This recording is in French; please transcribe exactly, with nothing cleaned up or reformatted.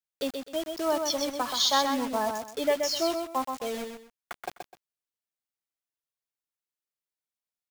était tôt attiré par Charles Maurras et l'action française.